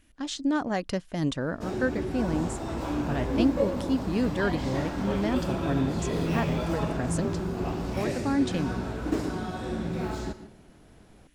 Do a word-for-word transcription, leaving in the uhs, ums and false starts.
I should not like to offend her or hurt her feelings, but I think we'll keep you, Dirty Boy, in the mantle ornament in the attic for the present, or the barn chamber.